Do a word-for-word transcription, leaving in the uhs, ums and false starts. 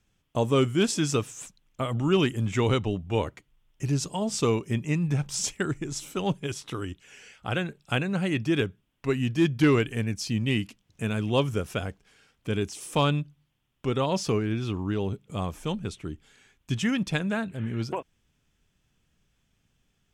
Although this is a, f- a really enjoyable book, it is also an in-depth, serious film history. I don't, I don't know how you did it, but you did do it, and it's unique. And I love the fact that it's fun, but also it is a real uh, film history. Did you intend that? I mean, it was. Well,